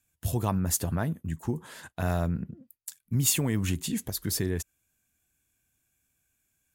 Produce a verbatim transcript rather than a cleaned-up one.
programme mastermind, du coup, euh, mission et objectif, parce que c'est